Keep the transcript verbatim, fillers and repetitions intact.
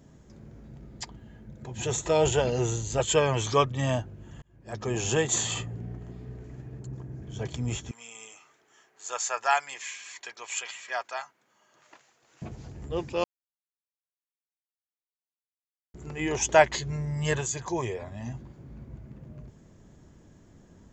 Poprzez to, że zacząłem zgodnie jakoś żyć z jakimiś tymi zasadami tego wszechświata, no to już tak nie ryzykuję, nie?